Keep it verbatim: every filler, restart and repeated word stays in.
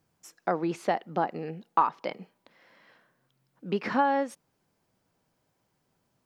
a reset button often. Because